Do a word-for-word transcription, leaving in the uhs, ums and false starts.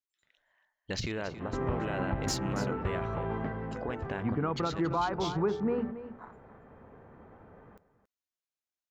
La ciudad más poblada es Mar de Ajó, que cuenta con muchos servicios.